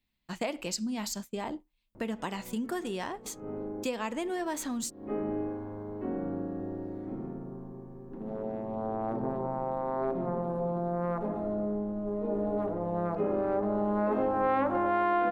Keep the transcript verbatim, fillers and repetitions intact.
hacer, que es muy asocial, pero para cinco días, llegar de nuevas a un...